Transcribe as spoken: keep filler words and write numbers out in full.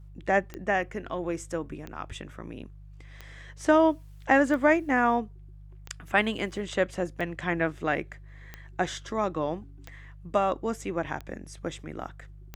that that can always still be an option for me. So as of right now, finding internships has been kind of like a struggle, but we'll see what happens. Wish me luck.